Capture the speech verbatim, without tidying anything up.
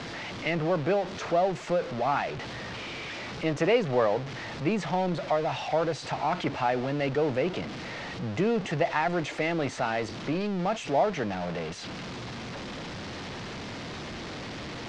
and were built twelve foot wide. In today's world, these homes are the hardest to occupy when they go vacant, due to the average family size being much larger nowadays.